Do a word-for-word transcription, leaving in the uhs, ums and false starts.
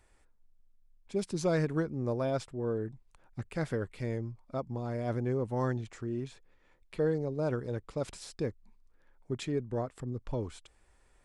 Just as I had written the last word, a Kaffir came up my avenue of orange trees, carrying a letter in a cleft stick, which he had brought from the post.